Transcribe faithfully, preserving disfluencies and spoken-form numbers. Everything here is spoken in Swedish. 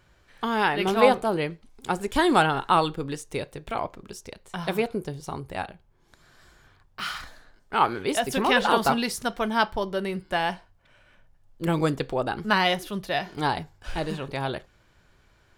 Ah, nej, reklam... man vet aldrig. Alltså det kan ju vara all publicitet är bra publicitet. Ah. Jag vet inte hur sant det är. Ah. Ja, men visst, jag det tror kan kanske de som lyssnar på den här podden inte... De går inte på den. Nej, jag tror inte det. Nej, nej det tror inte jag heller.